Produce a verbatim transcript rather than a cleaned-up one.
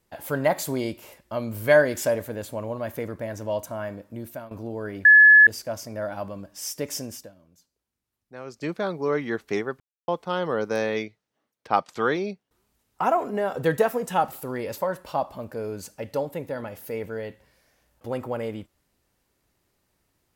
For next week, I'm very excited for this one. One of my favorite bands of all time, New Found Glory, discussing their album Sticks and Stones. Now, is New Found Glory your favorite band of all time, or are they top three? I don't know. They're definitely top three. As far as pop punk goes, I don't think they're my favorite. Blink one eighty.